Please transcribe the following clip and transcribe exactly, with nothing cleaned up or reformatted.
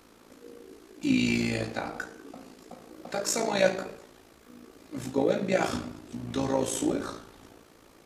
I tak, tak samo jak w gołębiach dorosłych